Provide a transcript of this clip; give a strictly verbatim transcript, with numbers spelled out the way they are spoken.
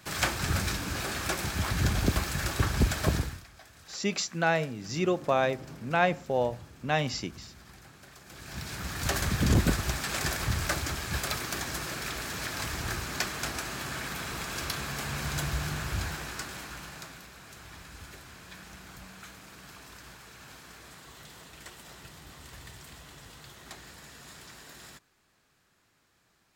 six nine zero five nine four nine six.